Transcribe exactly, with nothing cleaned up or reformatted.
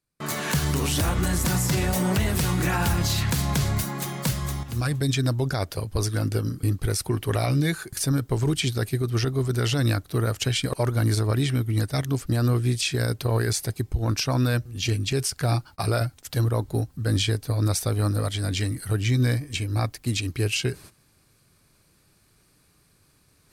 Bo żadne z nas nie umie w nią grać. Maj będzie na bogato pod względem imprez kulturalnych. Chcemy powrócić do takiego dużego wydarzenia, które wcześniej organizowaliśmy w gminie Tarnów. Mianowicie to jest taki połączony Dzień Dziecka, ale w tym roku będzie to nastawione bardziej na Dzień Rodziny, Dzień Matki, Dzień Pieczy.